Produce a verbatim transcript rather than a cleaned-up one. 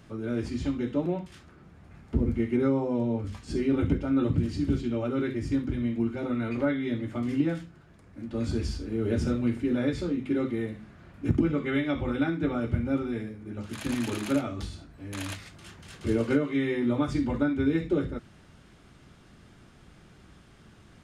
de la decisión que tomo, porque creo seguir respetando los principios y los valores que siempre me inculcaron en el rugby y en mi familia. Entonces eh, voy a ser muy fiel a eso, y creo que después lo que venga por delante va a depender de, de los que estén involucrados. Eh, pero creo que lo más importante de esto es